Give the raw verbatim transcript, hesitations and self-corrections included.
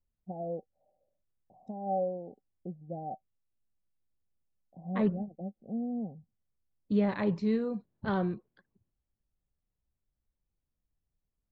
how how is that? How, I yeah, that's mm, yeah, I do. Um,